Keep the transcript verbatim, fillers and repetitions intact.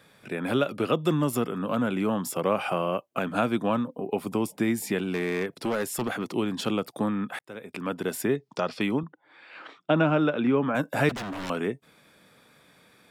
يعني هلأ بغض النظر إنه أنا اليوم صراحة I'm having one of those days يلي بتوعي الصبح بتقول إن شاء الله تكون احترقت المدرسة، بتعرفيون؟ أنا هلأ اليوم هيدا نهاري